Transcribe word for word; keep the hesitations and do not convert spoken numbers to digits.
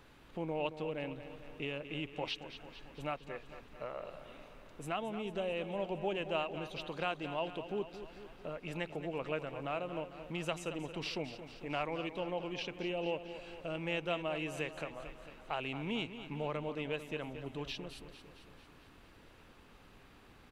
puno otvoren i, i pošten. Znate, znamo mi da je mnogo bolje da umjesto što gradimo autoput, iz nekog ugla gledano naravno, mi zasadimo tu šumu. I naravno da bi to mnogo više prijalo medama i zekama. Ali mi moramo da investiramo u budućnost,